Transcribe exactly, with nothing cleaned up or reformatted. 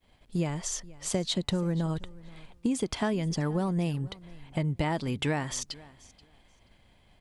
"Yes," said Chateau Renaud, "these Italians are well named and badly dressed."